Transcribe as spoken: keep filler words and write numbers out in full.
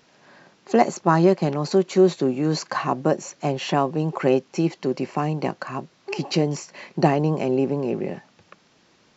flats buyers can also choose to use cupboards and shelving creative to define their car kitchens dining and living areas